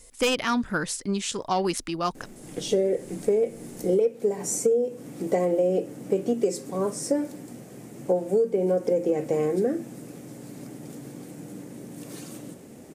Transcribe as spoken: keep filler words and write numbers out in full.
Stay at Elmhurst and you shall always be welcome. Je vais les placer dans les petits espaces au bout de notre diadème.